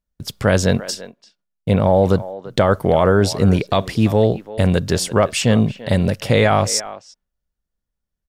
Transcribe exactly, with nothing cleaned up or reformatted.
It's present in all the dark waters, in the upheaval and the disruption and the chaos